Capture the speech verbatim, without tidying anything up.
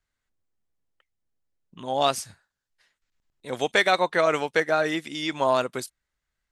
Nossa, eu vou pegar qualquer hora, eu vou pegar e e ir uma hora, pois